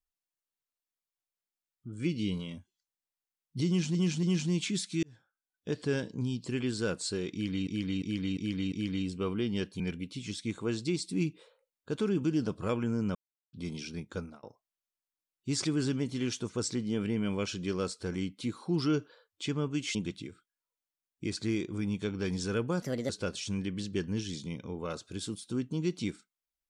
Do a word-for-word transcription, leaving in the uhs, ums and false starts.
Введение. Денежные чистки – это нейтрализация или, или, или, или, или избавление от энергетических воздействий, которые были направлены на денежный канал. Если вы заметили, что в последнее время ваши дела стали идти хуже, чем обычный негатив, если вы никогда не зарабатывали достаточно для безбедной жизни, у вас присутствует негатив.